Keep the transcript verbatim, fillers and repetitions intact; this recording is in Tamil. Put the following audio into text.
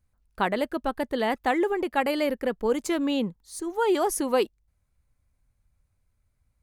கடலுக்கு பக்கத்துல தள்ளுவண்டி கடையில இருக்கிற பொரிச்ச மீன் சுவையோ சுவை.